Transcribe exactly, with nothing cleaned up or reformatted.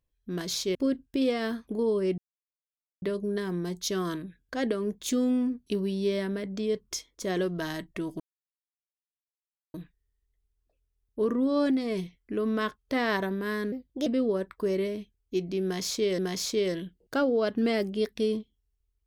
pud peya guu idog nam macon ka dong cung i wi yeya madit calo bar tuku. Orwone lumak tara man gibi wot kwede idi macil ka wot me agiki